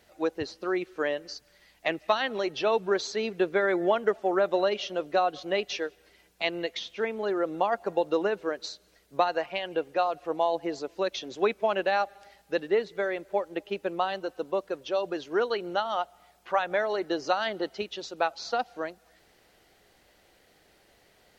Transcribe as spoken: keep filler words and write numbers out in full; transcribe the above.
with his three friends. And finally, Job received a very wonderful revelation of God's nature and an extremely remarkable deliverance by the hand of God from all his afflictions. We pointed out that it is very important to keep in mind that the book of Job is really not primarily designed to teach us about suffering.